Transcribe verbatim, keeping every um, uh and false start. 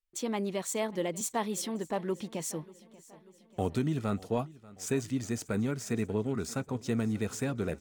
vingtième anniversaire de la disparition de Pablo Picasso. En deux mille vingt-trois, seize villes espagnoles célébreront le cinquantième anniversaire de la